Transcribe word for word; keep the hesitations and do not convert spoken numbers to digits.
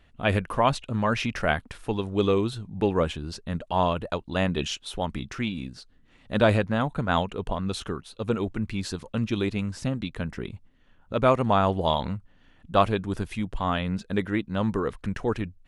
I had crossed a marshy tract full of willows, bulrushes, and odd, outlandish, swampy trees, and I had now come out upon the skirts of an open piece of undulating, sandy country, about a mile long, dotted with a few pines and a great number of contorted,